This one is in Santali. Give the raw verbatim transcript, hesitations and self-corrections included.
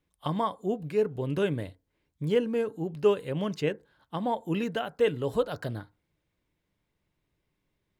ᱟᱢᱟᱜ ᱩᱯ ᱜᱮᱨ ᱵᱚᱱᱫᱚᱭ ᱢᱮ ᱾ ᱧᱮᱞ ᱢᱮ ᱩᱯ ᱫᱚ ᱮᱢᱚᱱ ᱪᱮᱫ ᱟᱢᱟᱜ ᱩᱞᱤ ᱫᱟᱜ ᱛᱮ ᱞᱚᱦᱚᱫ ᱟᱠᱟᱱᱟ ᱾